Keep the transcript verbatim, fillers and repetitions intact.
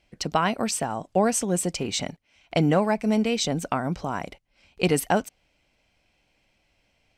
to buy or sell or a solicitation, and no recommendations are implied. It is outside